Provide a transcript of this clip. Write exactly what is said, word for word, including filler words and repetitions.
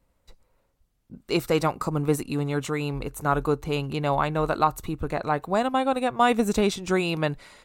if they don't come and visit you in your dream, it's not a good thing. You know, I know that lots of people get like, when am I going to get my visitation dream? And